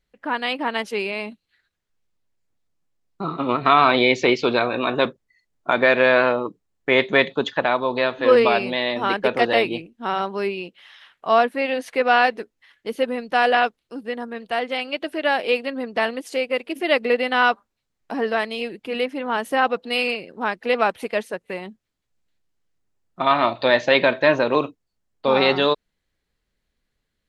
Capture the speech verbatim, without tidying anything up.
खाना ही खाना चाहिए। हाँ हाँ, ये सही सुझाव है। मतलब अगर अ, पेट वेट कुछ खराब हो गया फिर बाद वही, में हाँ दिक्कत हो दिक्कत आएगी, जाएगी। हाँ वही। और फिर उसके बाद जैसे भीमताल, आप उस दिन हम भीमताल जाएंगे तो फिर अ, एक दिन भीमताल में स्टे करके फिर अगले दिन आप हल्द्वानी के लिए, फिर वहां से आप अपने वहां के लिए वापसी कर सकते हैं। हाँ हाँ, तो ऐसा ही करते हैं जरूर। तो ये हाँ। जो